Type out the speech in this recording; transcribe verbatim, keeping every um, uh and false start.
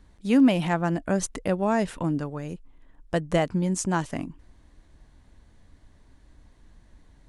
You may have unearthed a wife on the way, but that means nothing.